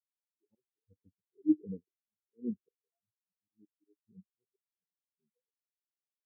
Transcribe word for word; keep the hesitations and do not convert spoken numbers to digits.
We also participate in a training program.